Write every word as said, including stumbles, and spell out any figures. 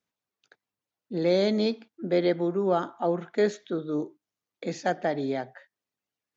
Lehenik bere burua aurkeztu du esatariak.